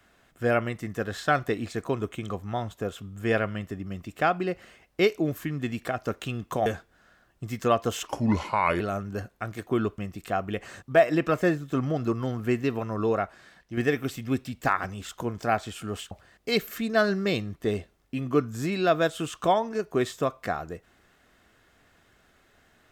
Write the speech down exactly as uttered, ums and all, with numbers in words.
veramente interessante, il secondo King of Monsters veramente dimenticabile, e un film dedicato a King Kong intitolato Skull Island, anche quello dimenticabile. Beh, le platee di tutto il mondo non vedevano l'ora di vedere questi due titani scontrarsi sullo schermo, e finalmente in Godzilla versus Kong questo accade.